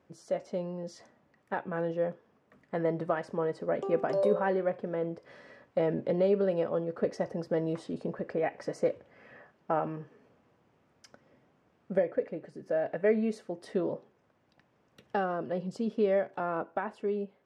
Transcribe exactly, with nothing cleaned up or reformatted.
settings, app manager, and then device monitor right here. But I do highly recommend um, enabling it on your quick settings menu so you can quickly access it um, very quickly, because it's a, a very useful tool. Um, now you can see here uh, battery